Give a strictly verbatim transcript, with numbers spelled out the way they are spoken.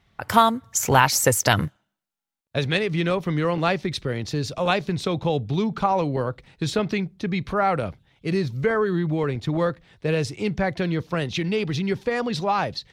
dot com slash system. As many of you know from your own life experiences, a life in so-called blue-collar work is something to be proud of. It is very rewarding to work that has impact on your friends, your neighbors, and your family's lives.